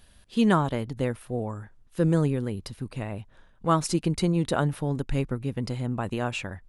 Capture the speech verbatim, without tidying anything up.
He nodded, therefore, familiarly to Fouquet, whilst he continued to unfold the paper given to him by the usher.